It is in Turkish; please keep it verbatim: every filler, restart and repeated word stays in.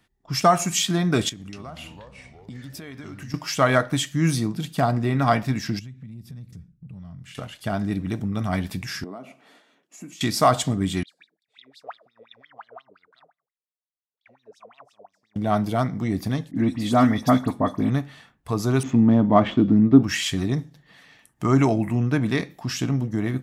Kuşlar süt şişelerini de açabiliyorlar. İngiltere'de ötücü kuşlar yaklaşık yüz yıldır kendilerini hayrete düşürecek bir yetenekle donanmışlar. Kendileri bile bundan hayrete düşüyorlar. Süt şişesi açma becerisi. Sinirlendiren bu yetenek, üreticiler metal kapaklarını pazara sunmaya başladığında bu şişelerin, böyle olduğunda bile kuşların bu görevi